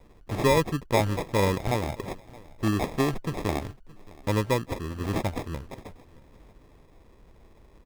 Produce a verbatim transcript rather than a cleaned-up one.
Deserted by his Pearl ally, he is forced to fly on a venture with assassinated.